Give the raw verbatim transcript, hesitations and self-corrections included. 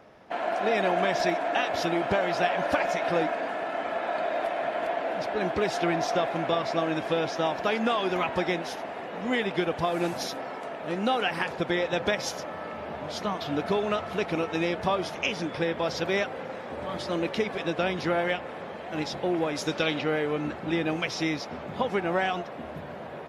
Lionel Messi absolutely buries that emphatically. It's been blistering stuff from Barcelona in the first half. They know they're up against really good opponents. They know they have to be at their best. Starts from the corner, flicking at the near post, isn't cleared by Sevilla. Barcelona keep it in the danger area, and it's always the danger area when Lionel Messi is hovering around.